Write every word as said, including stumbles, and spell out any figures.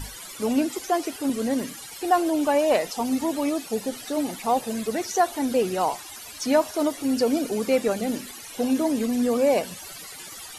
농림축산식품부는 희망농가의 정부 보유 보급종 벼 공급을 시작한 데 이어 지역선호 품종인 오대벼는 공동 육묘에